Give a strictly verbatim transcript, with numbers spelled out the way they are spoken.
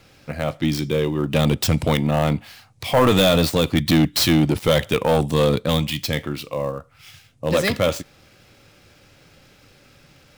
and a half B's a day. We were down to ten point nine. Part of that is likely due to the fact that all the L N G tankers are uh, that capacity.